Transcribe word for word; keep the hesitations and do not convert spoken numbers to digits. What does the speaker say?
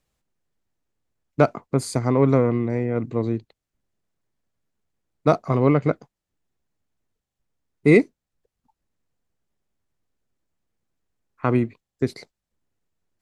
لا بس هنقول ان هي البرازيل. لا انا بقول لك لا. ايه؟ حبيبي تسلم.